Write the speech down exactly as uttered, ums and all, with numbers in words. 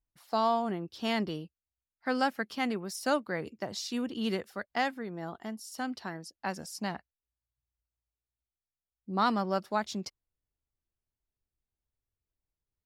phone, and candy. Her love for candy was so great that she would eat it for every meal and sometimes as a snack. Mama loved watching